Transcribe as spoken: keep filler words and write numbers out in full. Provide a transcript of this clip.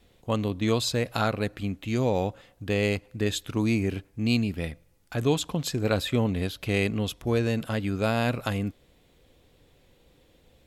cuando Dios se arrepintió de destruir Nínive. Hay dos consideraciones que nos pueden ayudar a entender